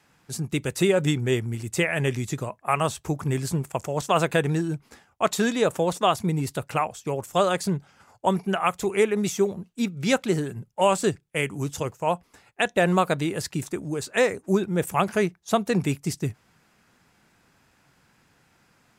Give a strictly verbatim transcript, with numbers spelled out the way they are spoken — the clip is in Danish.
Så debatterer vi med militæranalytiker Anders Puk Nielsen fra Forsvarsakademiet og tidligere forsvarsminister Claus Hjort Frederiksen, om den aktuelle mission i virkeligheden også er et udtryk for, at Danmark er ved at skifte U S A ud med Frankrig som den vigtigste